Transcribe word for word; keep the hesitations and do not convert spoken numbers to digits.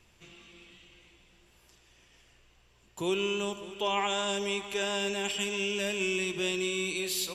كل الطعام كان حلا لبني إسرائيل